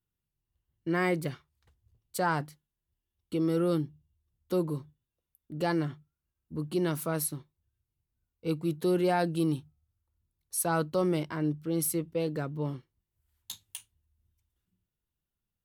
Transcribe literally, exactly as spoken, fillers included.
Niger, Chad, Cameroon, Togo, Ghana, Burkina Faso, Equatorial Guinea, Sao Tome and Principe, Gabon.